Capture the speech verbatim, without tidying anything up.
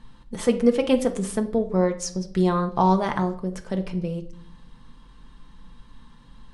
The significance of the simple words was beyond all that eloquence could have conveyed.